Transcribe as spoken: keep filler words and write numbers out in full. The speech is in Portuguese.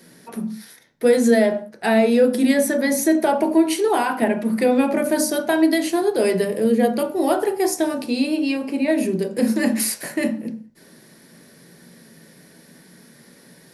Pois é, aí eu queria saber se você topa continuar, cara, porque o meu professor tá me deixando doida. Eu já tô com outra questão aqui e eu queria ajuda.